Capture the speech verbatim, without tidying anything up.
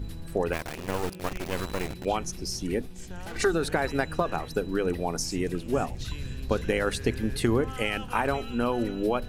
for that. I know as much as everybody wants to see it, I'm sure there's guys in that clubhouse that really want to see it as well, but they are sticking to it, and I don't know what